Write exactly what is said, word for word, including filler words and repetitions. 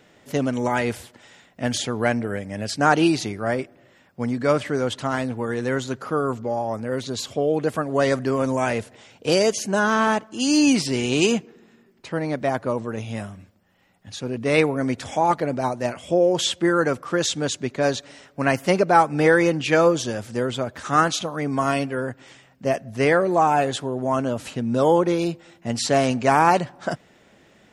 Him in life and surrendering. And it's not easy, right? When you go through those times where there's the curveball and there's this whole different way of doing life, it's not easy turning it back over to Him. And so today we're going to be talking about that whole spirit of Christmas, because when I think about Mary and Joseph, there's a constant reminder that their lives were one of humility and saying, God,